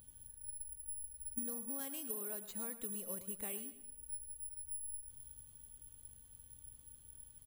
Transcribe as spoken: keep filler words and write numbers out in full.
নোহোৱানে গৌৰজ্যৰ তুমি অধিকাৰী